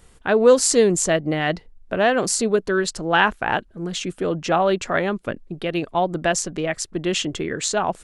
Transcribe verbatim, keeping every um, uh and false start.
"I will soon," said Ned, "but I don't see what there is to laugh at, unless you feel jolly triumphant in getting all the best of the expedition to yourself."